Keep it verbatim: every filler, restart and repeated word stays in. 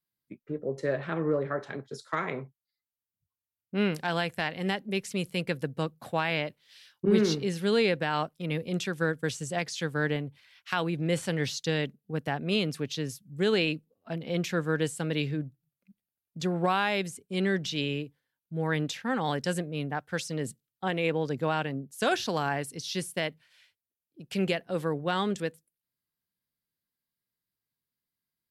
people to have a really hard time just crying. Mm, I like that. And that makes me think of the book Quiet, which mm. is really about, you know, introvert versus extrovert and how we've misunderstood what that means, which is really an introvert is somebody who derives energy more internal. It doesn't mean that person is unable to go out and socialize. It's just that you can get overwhelmed with